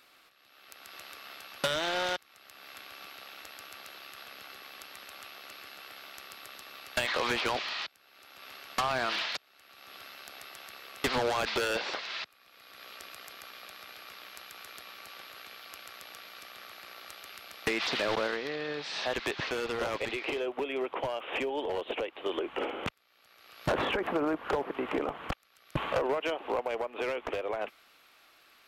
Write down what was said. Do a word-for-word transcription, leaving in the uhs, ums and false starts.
Ain't got visual. Iron. Give him a wide berth. Need to know where he is. Head a bit further out. Indy Kilo, will you require fuel or straight to the loop? Uh, straight to the loop, Golf Indy Kilo. Uh, Roger, runway one zero, clear to land.